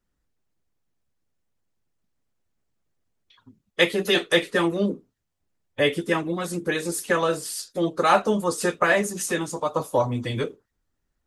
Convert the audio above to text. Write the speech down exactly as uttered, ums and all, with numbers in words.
É que tem, é que tem algum, é que tem algumas empresas que elas contratam você para exercer nessa plataforma, entendeu?